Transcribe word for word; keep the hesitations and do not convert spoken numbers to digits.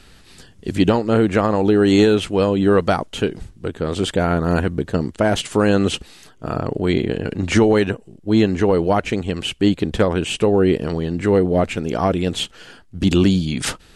If you don't know who John O'Leary is, well, you're about to, because this guy and I have become fast friends. Uh, we enjoyed, we enjoy watching him speak and tell his story, and we enjoy watching the audience believe